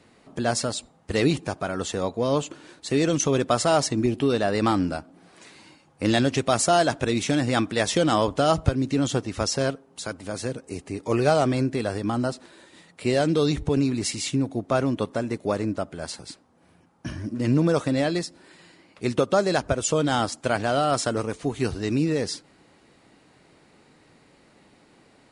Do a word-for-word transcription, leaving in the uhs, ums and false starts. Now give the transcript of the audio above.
plazas previstas para los evacuados se vieron sobrepasadas en virtud de la demanda. En la noche pasada, las previsiones de ampliación adoptadas permitieron satisfacer, satisfacer este, holgadamente las demandas, quedando disponibles y sin ocupar un total de cuarenta plazas. En números generales, el total de las personas trasladadas a los refugios de Mides